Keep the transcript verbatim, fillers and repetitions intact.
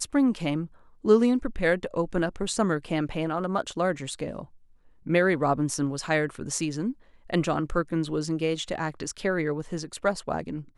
Spring came. Lillian prepared to open up her summer campaign on a much larger scale. Mary Robinson was hired for the season, and John Perkins was engaged to act as carrier with his express wagon.